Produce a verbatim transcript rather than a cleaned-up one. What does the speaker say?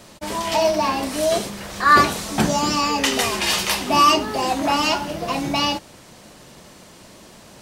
Elleri asyene, bedeme, emek.